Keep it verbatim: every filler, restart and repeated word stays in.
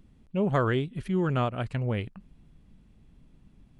No hurry. If you are not, I can wait.